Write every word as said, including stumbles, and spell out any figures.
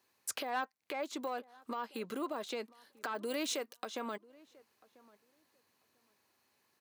खेळाक catch ball वा हिब्रू भाशेंत कादुरेशेत अशें म्हणटात.